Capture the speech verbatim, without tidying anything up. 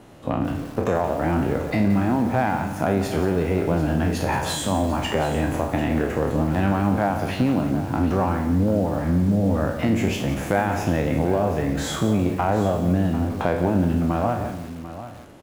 women, but they're all around you. And in my own path, I used to really hate women. I used to have so much goddamn fucking anger towards women. And in my own path of healing, I'm drawing more and more interesting, fascinating, loving, sweet, I love men type women into my life.